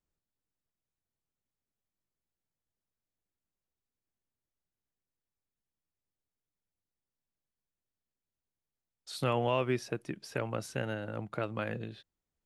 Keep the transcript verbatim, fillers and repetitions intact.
Se não é um hobby, se é, tipo, se é uma cena um bocado mais.